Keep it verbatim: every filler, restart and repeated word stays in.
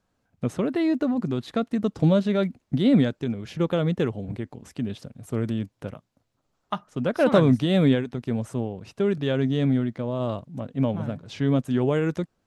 それで言うと僕どっちかっていうと友達がゲームやってるのを後ろから見てる方も結構好きでしたね。それで言ったら。あ、そう、だから多分そうなんです。ゲームやるときもそう、一人でやるゲームよりかは、まあ今もはい。なんか週末呼ばれるとき